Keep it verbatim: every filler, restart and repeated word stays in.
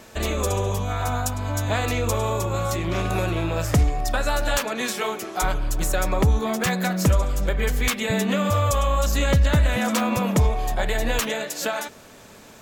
Anyhow, see make money must go. Spend some time on this road. Ah, beside my who go back at slow. Maybe free the no. See a jana ya mambo. I didn't yet shot.